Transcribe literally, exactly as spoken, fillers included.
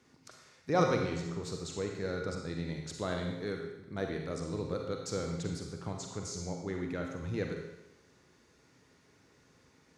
The other big news, of course, of this week uh, doesn't need any explaining. Uh, maybe it does a little bit, but uh, in terms of the consequences and what, where we go from here. But